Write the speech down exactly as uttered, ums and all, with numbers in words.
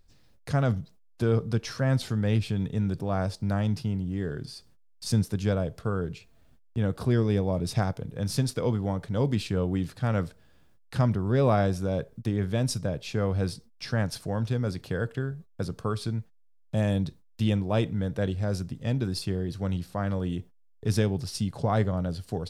kind of the the transformation in the last nineteen years since the Jedi Purge, you know, clearly a lot has happened. And since the Obi-Wan Kenobi show, we've kind of come to realize that the events of that show has transformed him as a character, as a person, and the enlightenment that he has at the end of the series when he finally is able to see Qui-Gon as a Force